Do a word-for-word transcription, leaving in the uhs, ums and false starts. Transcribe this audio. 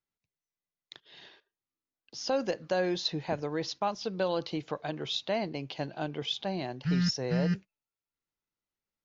So that those who have the responsibility for understanding can understand, he said.